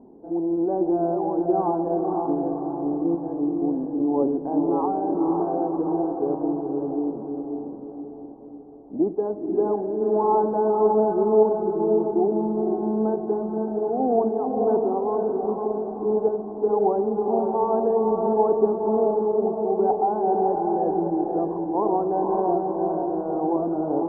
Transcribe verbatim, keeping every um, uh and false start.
لها وجعل لكم من الفلك والأنعام ما تركبون لتستووا على ظهوره ثم تذكروا نعمة ربكم إذا استويتم عليه وتقولوا سبحان الذي سخر لنا